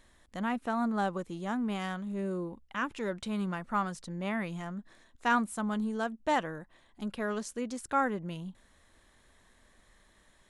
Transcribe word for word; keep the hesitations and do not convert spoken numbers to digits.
Then I fell in love with a young man who, after obtaining my promise to marry him, found someone he loved better and carelessly discarded me.